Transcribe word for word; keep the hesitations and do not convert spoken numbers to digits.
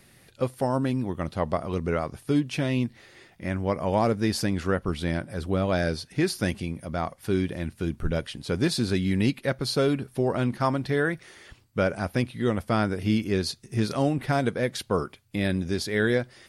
of farming. We're going to talk about a little bit about the food chain and what a lot of these things represent, as well as his thinking about food and food production. So this is a unique episode for Uncommentary, but I think you're going to find that he is his own kind of expert in this area,